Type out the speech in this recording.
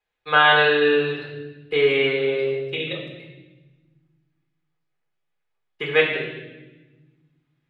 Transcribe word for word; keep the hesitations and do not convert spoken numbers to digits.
Mal eh, silvestre. Silvestre.